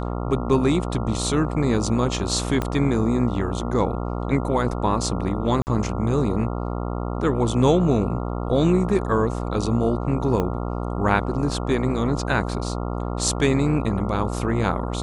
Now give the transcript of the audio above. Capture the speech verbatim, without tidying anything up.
but believed to be certainly as much as fifty million years ago, and quite possibly one hundred million, there was no moon, only the Earth as a molten globe, rapidly spinning on its axis, spinning in about three hours.